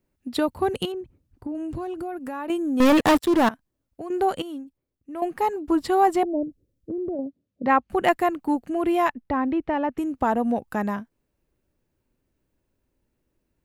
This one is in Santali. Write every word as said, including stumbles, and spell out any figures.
ᱡᱚᱠᱷᱚᱱ ᱤᱧ ᱠᱩᱢᱵᱷᱚᱞᱜᱚᱲ ᱜᱟᱲᱤᱧ ᱧᱮᱞ ᱟᱹᱪᱩᱨᱟ ᱩᱱᱫᱚ ᱤᱧ ᱱᱚᱝᱠᱟᱧ ᱵᱩᱡᱷᱟᱹᱣᱟ ᱡᱮᱢᱚᱱ ᱤᱧ ᱫᱚ ᱨᱟᱹᱯᱩᱫ ᱟᱠᱟᱱ ᱠᱩᱠᱢᱩ ᱨᱮᱭᱟᱜ ᱴᱟᱺᱰᱤ ᱛᱟᱞᱟᱛᱮᱧ ᱯᱟᱨᱚᱢᱚᱜ ᱠᱟᱱᱟ ᱾